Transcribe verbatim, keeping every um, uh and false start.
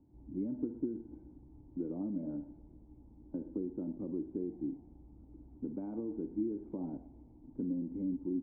The emphasis that our mayor has placed on public safety, the battles that he has fought to maintain police